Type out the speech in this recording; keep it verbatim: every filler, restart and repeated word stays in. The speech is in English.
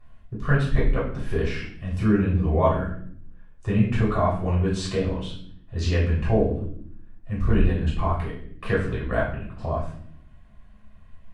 The prince picked up the fish and threw it into the water. Then he took off one of its scales, as he had been told, and put it in his pocket, carefully wrapped in a cloth.